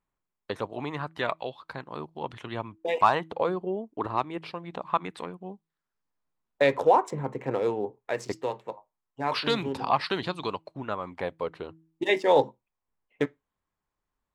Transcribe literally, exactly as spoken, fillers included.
Ich glaube, Rumänien hat ja auch kein Euro, aber ich glaube, die haben Äh, bald Euro oder haben jetzt schon wieder, haben jetzt Euro. äh, Kroatien hatte kein Euro, als ich dort war. Die Ach, hatten so stimmt. 'n Ah, stimmt. Ich habe sogar noch Kuna in meinem Geldbeutel. Ja, ich auch.